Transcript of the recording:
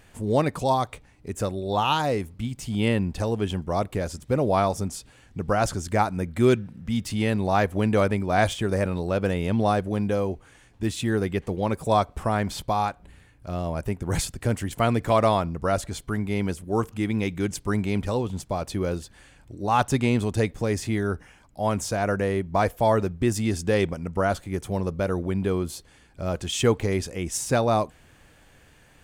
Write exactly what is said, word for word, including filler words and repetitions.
one o'clock, it's a live B T N television broadcast. It's been a while since Nebraska's gotten the good B T N live window. I think last year they had an eleven a.m. live window. This year they get the one o'clock prime spot. Uh, I think the rest of the country's finally caught on. Nebraska spring game is worth giving a good spring game television spot to, as lots of games will take place here on Saturday. By far the busiest day, but Nebraska gets one of the better windows uh, to showcase a sellout